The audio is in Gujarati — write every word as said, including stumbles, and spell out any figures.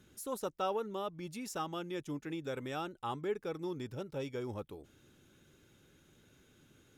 ઓગણીસસો સત્તાવનમાં બીજી સામાન્ય ચૂંટણી દરમિયાન આંબેડકરનું નિધન થઈ ગયું હતું.